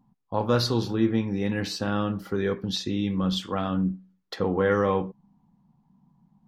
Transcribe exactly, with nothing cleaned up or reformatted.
All vessels leaving the Inner Sound for the open sea must round Tawero